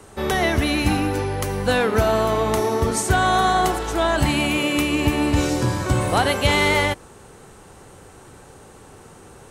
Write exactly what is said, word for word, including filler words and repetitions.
Mary, the Rose of Tralee, but again